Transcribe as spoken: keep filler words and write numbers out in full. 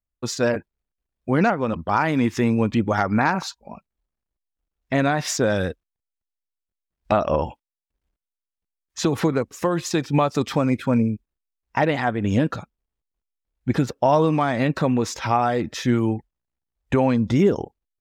said, we're not going to buy anything when people have masks on. And I said, uh-oh. So for the first six months of twenty twenty, I didn't have any income because all of my income was tied to doing deals.